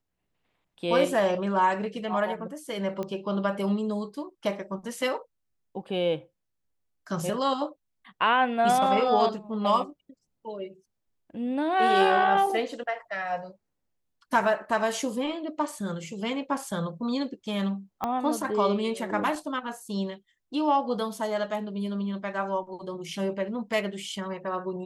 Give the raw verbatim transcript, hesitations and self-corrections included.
Que Pois é é, milagre que uma demora de obra. acontecer, né? Porque quando bateu um minuto, o que é que aconteceu? O quê? Cancelou. Ah, E só veio o outro com nove não! minutos depois. E eu, na Não! frente do mercado, tava, tava chovendo e passando, chovendo e passando, com o menino pequeno, Ai, com meu sacola, o menino tinha acabado de Deus. tomar vacina, e o algodão saía da perna do menino, o menino pegava o algodão do chão, e eu pego, não pega do chão, e aquela agonia.